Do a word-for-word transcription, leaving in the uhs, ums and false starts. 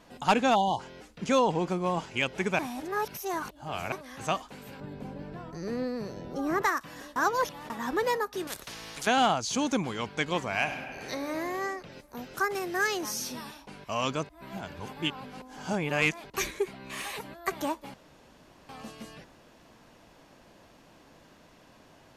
はるか、今日放課後やってくだ。ないっすよ。ほら、そう。うーん、やだ。ラボラムネの気分。じゃあ、商店も寄ってこうぜ。えー、お金ないし。あがったのび。はい、ライ。オッケー。